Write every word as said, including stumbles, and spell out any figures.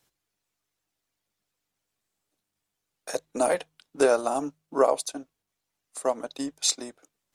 At night the alarm roused him from a deep sleep.